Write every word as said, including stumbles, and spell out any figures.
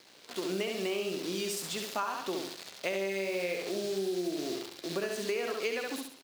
neném, e isso de fato é, o, o brasileiro ele acostuma